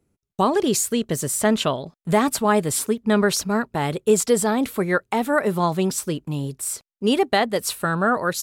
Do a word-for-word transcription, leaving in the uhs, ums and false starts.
Quality sleep is essential. That's why the Sleep Number Smart Bed is designed for your ever-evolving sleep needs. Need a bed that's firmer or